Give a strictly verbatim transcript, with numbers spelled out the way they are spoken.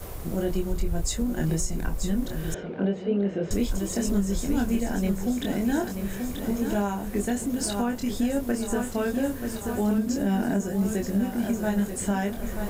oder die Motivation ein bisschen abnimmt. Und deswegen ist es wichtig, dass man sich immer wieder an den Punkt erinnert, wo du da gesessen bist heute hier bei dieser Folge und äh, also in dieser gemütlichen Weihnachtszeit